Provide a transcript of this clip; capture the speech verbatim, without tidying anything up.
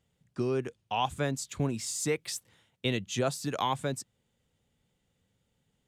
good offense, twenty-sixth in adjusted offense.